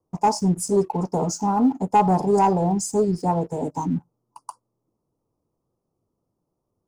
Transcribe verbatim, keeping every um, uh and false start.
eta zintzilik urte osoan eta berria lehen sei hilabeteetan.